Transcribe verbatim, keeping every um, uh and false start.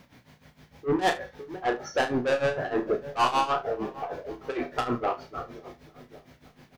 We met, we met at December and the bar and, and great time last night.